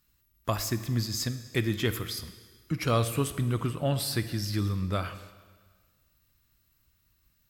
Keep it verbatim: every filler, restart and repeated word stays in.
Bahsettiğimiz isim Eddie Jefferson. üç Ağustos bin dokuz yüz on sekiz yılında